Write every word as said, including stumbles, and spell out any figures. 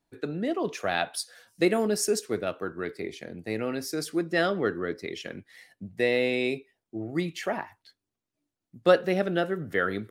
With the middle traps, they don't assist with upward rotation. They don't assist with downward rotation. They retract. But they have another very important